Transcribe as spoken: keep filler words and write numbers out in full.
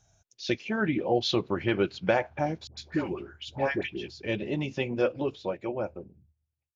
Security also prohibits backpacks, coolers, packages, and anything that looks like a weapon.